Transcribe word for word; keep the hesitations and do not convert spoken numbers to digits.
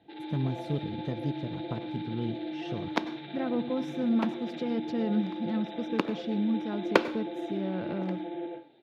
Această măsură interzicerea partidului Șor. Dragocos m-a spus ceea ce am spus, cred că și mulți alți experți